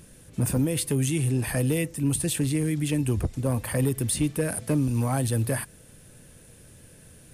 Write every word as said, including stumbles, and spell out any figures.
ما فماش توجيه للحالات المستشفى الجهوي بجندوب، دونك حالات بسيطه تم المعالجه نتاعها